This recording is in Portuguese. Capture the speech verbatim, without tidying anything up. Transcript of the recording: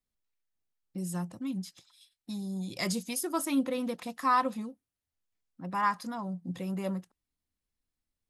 Exatamente. E é difícil você empreender, porque é caro, viu? Não é barato não, empreender é muito